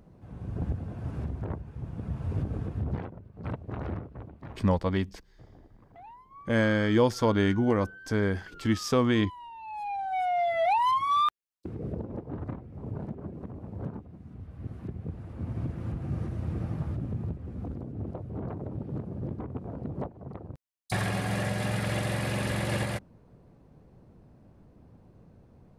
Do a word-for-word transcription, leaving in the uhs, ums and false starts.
Knata dit. Eh, jag sa det igår att eh, kryssar vi